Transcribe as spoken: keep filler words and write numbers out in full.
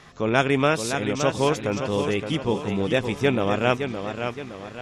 con lágrimas en los ojos, tanto de equipo como de afición navarra.